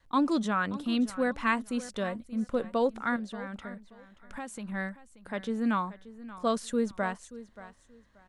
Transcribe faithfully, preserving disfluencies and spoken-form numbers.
Uncle John Uncle came John to where Patsy stood and put both arms around her, pressing her, crutches and all, close to his breast.